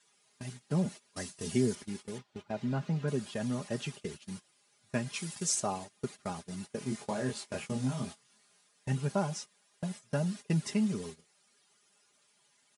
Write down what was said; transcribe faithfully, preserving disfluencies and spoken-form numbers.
I don't like to hear people who have nothing but a general education venture to solve the problems that require special knowledge, and with us, that's done continually.